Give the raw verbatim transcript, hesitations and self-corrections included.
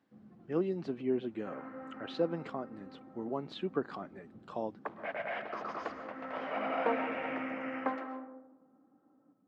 Millions of years ago, our seven continents were one supercontinent called